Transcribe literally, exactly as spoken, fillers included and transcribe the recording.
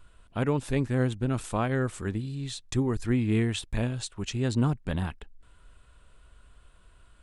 I don't think there has been a fire for these two or three years past which he has not been at.